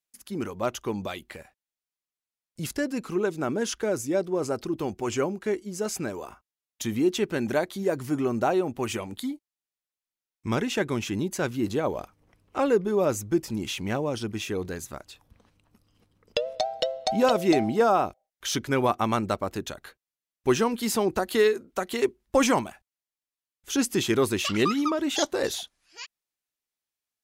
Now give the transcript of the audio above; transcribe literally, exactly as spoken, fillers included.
wszystkim robaczkom bajkę. I wtedy królewna myszka zjadła zatrutą poziomkę i zasnęła. Czy wiecie, pędraki, jak wyglądają poziomki? Marysia gąsienica wiedziała, ale była zbyt nieśmiała, żeby się odezwać. Ja wiem, ja! Krzyknęła Amanda Patyczak. Poziomki są takie, takie poziome. Wszyscy się roześmieli i Marysia też.